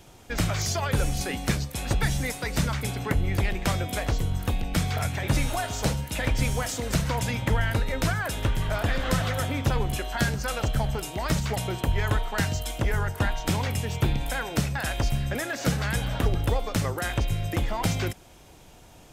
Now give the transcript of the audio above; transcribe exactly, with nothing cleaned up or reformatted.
Asylum seekers, especially if they snuck into Britain using any kind of vessel. Uh, Katie Wessel, Katie Wessel's Fozzie Gran Iran, uh, Enra Hirohito of Japan, zealous coppers, wife swappers, bureaucrats, bureaucrats, non-existent feral cats, an innocent man called Robert Murat, the caster.